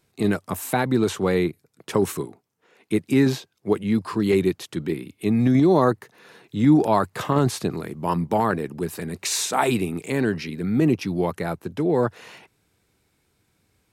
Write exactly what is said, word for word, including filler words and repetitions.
in a, a fabulous way, tofu. It is what you create it to be. In New York, you are constantly bombarded with an exciting energy the minute you walk out the door.